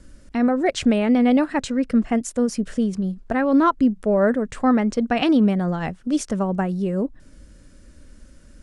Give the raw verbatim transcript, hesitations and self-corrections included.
I am a rich man, and I know how to recompense those who please me, but I will not be bored or tormented by any man alive, least of all by you.